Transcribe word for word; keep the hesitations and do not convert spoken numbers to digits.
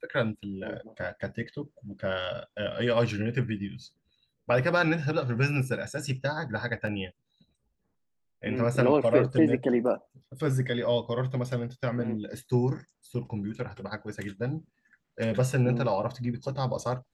فكره في ال... ك... كتيك توك وك اي اي جنريتيف فيديوز. بعد كده بقى ان انت تبدا في البيزنس الاساسي بتاعك ده حاجه تانيه. انت مم. اللي مثلا هو قررت ان انت فيزيكالي بقى. فيزيكالي اه قررت مثلا انت مم. تعمل ستور ستور كمبيوتر، هتبقى حاجه كويسه جدا. آه، بس ان انت مم. لو عرفت تجيب قطع باسعار